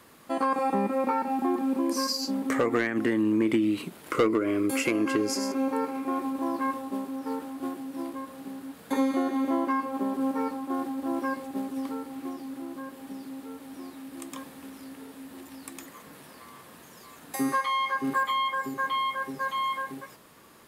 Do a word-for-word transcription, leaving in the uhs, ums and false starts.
It's programmed in MIDI program changes.